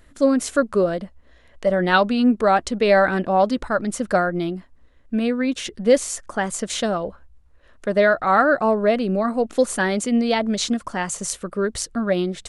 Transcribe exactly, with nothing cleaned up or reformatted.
influence for good that are now being brought to bear on all departments of gardening may reach this class of show, for there are already more hopeful signs in the admission of classes for groups arranged